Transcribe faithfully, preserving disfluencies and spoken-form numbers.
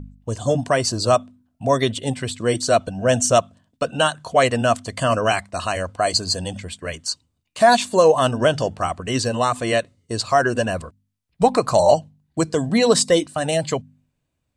With home prices up, mortgage interest rates up, and rents up, but not quite enough to counteract the higher prices and interest rates. Cash flow on rental properties in Lafayette is harder than ever. Book a call with the Real Estate Financial